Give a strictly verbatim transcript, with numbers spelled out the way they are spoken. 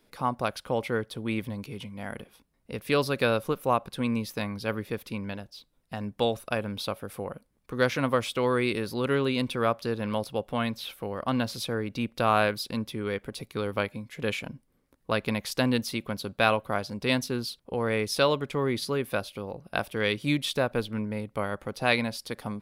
complex culture to weave an engaging narrative. It feels like a flip-flop between these things every fifteen minutes, and both items suffer for it. Progression of our story is literally interrupted in multiple points for unnecessary deep dives into a particular Viking tradition, like an extended sequence of battle cries and dances, or a celebratory slave festival after a huge step has been made by our protagonist to come